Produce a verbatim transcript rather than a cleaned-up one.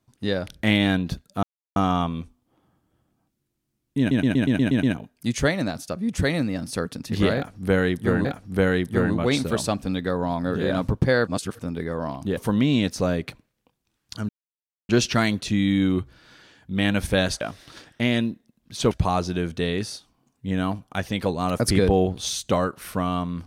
Yeah. And, um, you know, you know, you know, you know, you know, you train in that stuff. You train in the uncertainty, yeah, right? Very, very, you're, very, very you're much waiting so. for something to go wrong, or yeah. you know, prepare for something to go wrong. Yeah. For me, it's like I'm just trying to manifest, yeah. and so positive days. You know, I think a lot of That's people good. start from